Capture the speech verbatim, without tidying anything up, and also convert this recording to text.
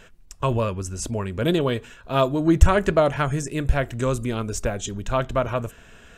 Oh, well, it was this morning. But anyway, uh, we talked about how his impact goes beyond the statue. We talked about how the